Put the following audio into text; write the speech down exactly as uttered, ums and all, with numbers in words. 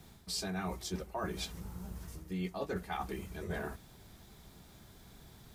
sent out to the parties. The other copy in there